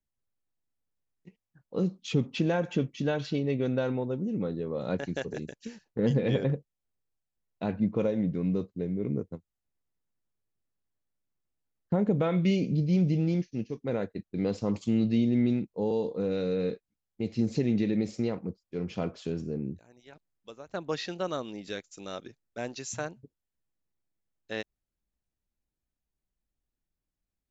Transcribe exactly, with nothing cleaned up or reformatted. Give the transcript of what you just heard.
O çöpçüler çöpçüler şeyine gönderme olabilir mi acaba Erkin Koray'ın? Bilmiyorum. Erkin Koray mıydı onu da hatırlamıyorum da tam. Kanka ben bir gideyim dinleyeyim şunu çok merak ettim. Ya Samsunlu Değilim'in o e, metinsel incelemesini yapmak istiyorum şarkı sözlerinin. Yani yap. Zaten başından anlayacaksın abi. Bence sen